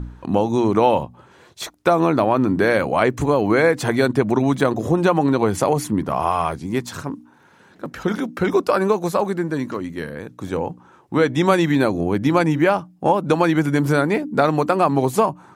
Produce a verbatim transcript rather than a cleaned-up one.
먹으러 식당을 나왔는데 와이프가 왜 자기한테 물어보지 않고 혼자 먹냐고 해서 싸웠습니다. 아, 이게 참 별, 별것도 아닌 것 같고 싸우게 된다니까 이게. 그죠? 왜 니만 입이냐고. 왜 니만 입이야? 어? 너만 입에서 냄새 나니? 나는 뭐 딴 거 안 먹었어?